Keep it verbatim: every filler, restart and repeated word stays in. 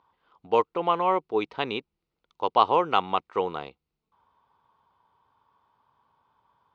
বৰ্তমানৰ পৈথানীত কপাহৰ নামমাত্ৰও নাই।